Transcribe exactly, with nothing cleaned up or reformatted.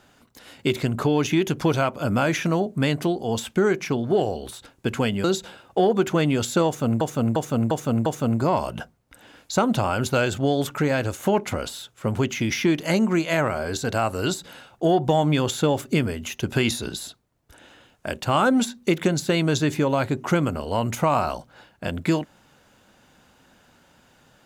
It can cause you to put up emotional, mental or spiritual walls between yours or between yourself and often, often, often, often God. Sometimes those walls create a fortress from which you shoot angry arrows at others or bomb your self-image to pieces. At times, it can seem as if you're like a criminal on trial and guilt